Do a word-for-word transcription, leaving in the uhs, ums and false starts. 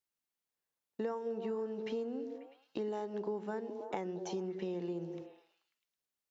Leong Yoon Pin, Ilan Govan, and Tin Pe Lin.